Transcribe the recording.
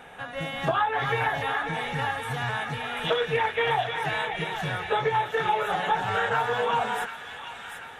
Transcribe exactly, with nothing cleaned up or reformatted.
सुनिए के